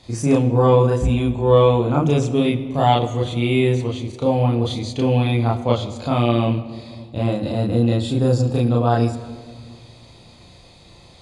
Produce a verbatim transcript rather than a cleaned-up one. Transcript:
You see them grow, they see you grow, and I'm just really proud of where she is, where she's going, what she's doing, how far she's come, and, and, and that she doesn't think nobody's